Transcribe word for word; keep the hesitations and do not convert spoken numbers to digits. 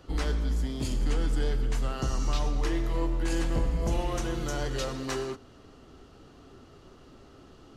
Cause every time I wake up in the morning, I got milk.